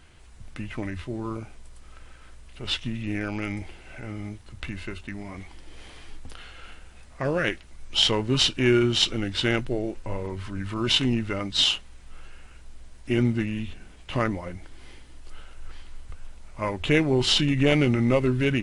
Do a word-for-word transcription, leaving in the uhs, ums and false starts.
P twenty-four, Tuskegee Airmen, and the P fifty-one. Alright, so this is an example of reversing events in the timeline. Okay, we'll see you again in another video.